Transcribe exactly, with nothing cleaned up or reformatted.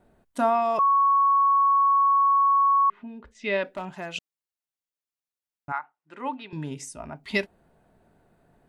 to funkcję pęcherza na drugim miejscu, a na pierwszym